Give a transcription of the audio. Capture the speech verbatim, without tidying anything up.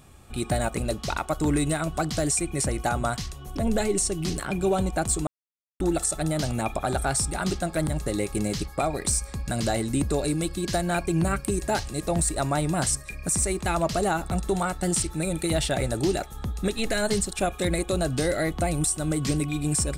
Kita nating nagpapatuloy nga ang pagtalsik ni Saitama nang dahil sa ginagawa ni Tatsumaki tulak sa kanya ng napakalakas gamit ang kanyang telekinetic powers. Nang dahil dito ay may kita nating nakita nitong si Amay Mask na si Saitama pala ang tumatalsik na yun kaya siya ay nagulat. May kita natin sa chapter na ito na there are times na medyo nagiging